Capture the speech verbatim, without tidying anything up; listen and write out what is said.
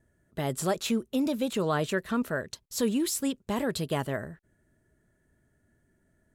Beds let you individualize your comfort so you sleep better together.